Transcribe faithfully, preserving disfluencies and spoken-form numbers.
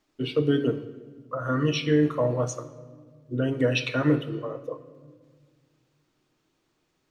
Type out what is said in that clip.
بشو بدون و همیشه این کام هستم لنگش کمه تو مردا.